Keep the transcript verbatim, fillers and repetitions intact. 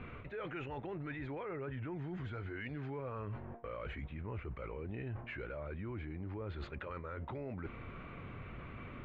que je rencontre me disent « Oh là là, dis donc, vous, vous avez une voix, hein. » Alors effectivement, je peux pas le renier. Je suis à la radio, j'ai une voix, ce serait quand même un comble.